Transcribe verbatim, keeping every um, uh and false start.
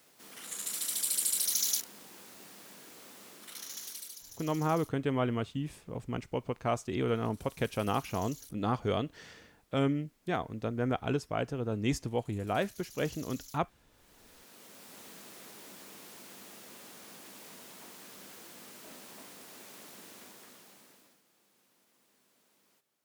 genommen habe, könnt ihr mal im Archiv auf meinsportpodcast punkt de oder in eurem Podcatcher nachschauen und nachhören. Ähm, ja, und dann werden wir alles weitere dann nächste Woche hier live besprechen und ab